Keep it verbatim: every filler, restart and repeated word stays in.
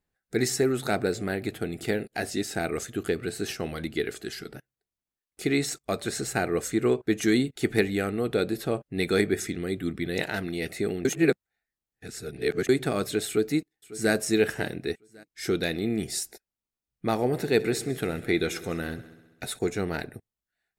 ولی سه روز قبل از مرگ تونی کرن از یه صرافی تو قبرس شمالی گرفته شدن. کریس آدرس صرافی رو به جویی کیپریانو داده تا نگاهی به فیلم‌های دوربینای امنیتی اون بزنه. جویی تا آدرس رو دید زد زیر خنده. شدنی نیست. مقامات قبرس میتونن پیداش کنن؟ از کجا معلوم؟